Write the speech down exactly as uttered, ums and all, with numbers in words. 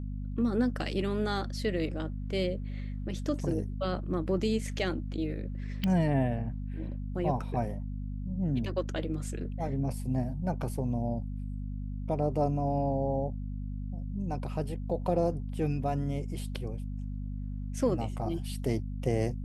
まあなんかいろんな種類があって、まあ、一つは、まあ、ボディスキャンっていう、ねえ、まあ、よくあ、はい。うん、聞いたことあります？ありますね。なんかその、体の、なんか端っこから順番に意識をそうなんかですね。していって、